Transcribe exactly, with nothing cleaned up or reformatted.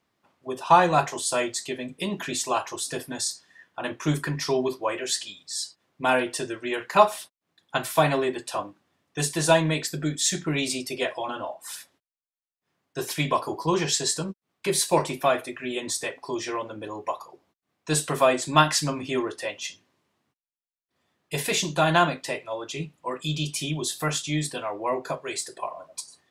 with high lateral sides giving increased lateral stiffness and improved control with wider skis. Married to the rear cuff, and finally the tongue. This design makes the boot super easy to get on and off. The three buckle closure system gives forty-five degree instep closure on the middle buckle. This provides maximum heel retention. Efficient Dynamic Technology, or E D T, was first used in our World Cup race department.